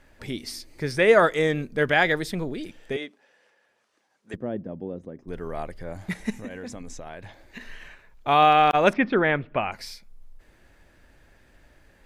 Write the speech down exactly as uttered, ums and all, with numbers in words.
piece because they are in their bag every single week. They they probably double as like Literotica writers on the side. Uh, let's get to Rams Bucks.